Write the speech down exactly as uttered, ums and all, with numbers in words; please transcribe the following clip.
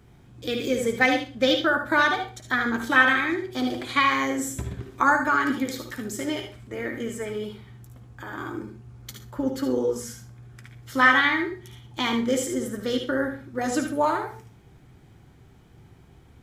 It is a vape, vapor product, um, a flat iron, and it has argon. Here's what comes in it. There is a um, Cool Tools flat iron, and this is the vapor reservoir.